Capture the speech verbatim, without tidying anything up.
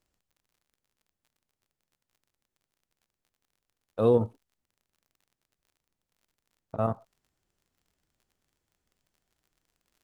اوه. اه.